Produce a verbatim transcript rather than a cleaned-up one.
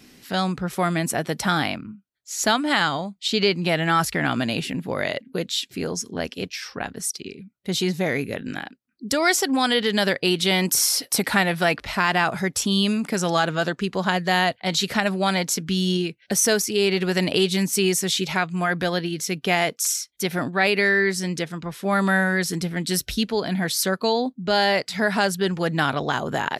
film performance at the time. Somehow, she didn't get an Oscar nomination for it, which feels like a travesty because she's very good in that. Doris had wanted another agent to kind of like pad out her team because a lot of other people had that. And she kind of wanted to be associated with an agency so she'd have more ability to get different writers and different performers and different just people in her circle. But her husband would not allow that.